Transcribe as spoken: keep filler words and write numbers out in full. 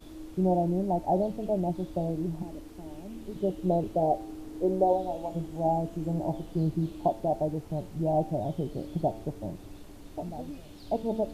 You know what I mean? Like, I don't think I necessarily had a plan. It just meant that in knowing I wanted varieties and an opportunity popped up, I just went, yeah, okay, I'll take it, because that's different. And that's, okay, but